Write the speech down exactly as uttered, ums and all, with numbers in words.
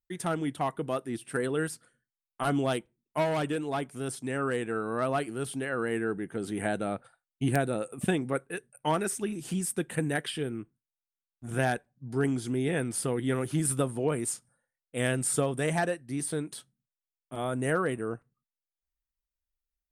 every time we talk about these trailers, I'm like, oh, I didn't like this narrator, or I like this narrator because he had a he had a thing. But it, honestly, he's the connection that brings me in. So, you know, he's the voice. And so they had a decent uh, narrator